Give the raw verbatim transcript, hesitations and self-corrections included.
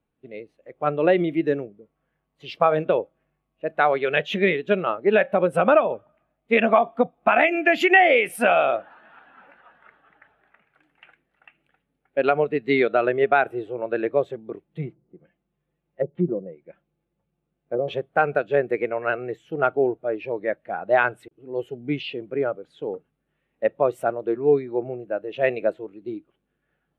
cinese, e quando lei mi vide nudo, si spaventò. Certo, io non ci credo, cioè no, che lei sta pensando, ma no, tiene qualche parente cinese! Per l'amor di Dio, dalle mie parti sono delle cose bruttissime, e chi lo nega? Però c'è tanta gente che non ha nessuna colpa di ciò che accade, anzi lo subisce in prima persona. E poi stanno dei luoghi comuni da decenni che sono ridicoli.